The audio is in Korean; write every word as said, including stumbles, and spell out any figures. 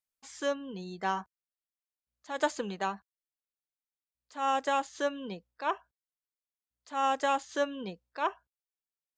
찾습니다. 찾았습니다. 찾았습니까? 찾았습니까?